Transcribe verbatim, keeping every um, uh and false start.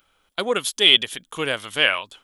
I would have stayed if it could have availed.